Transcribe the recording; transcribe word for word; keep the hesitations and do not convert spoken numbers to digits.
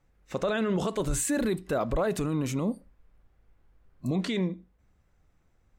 فطلع انه المخطط السري بتاع برايتون انه شنو ممكن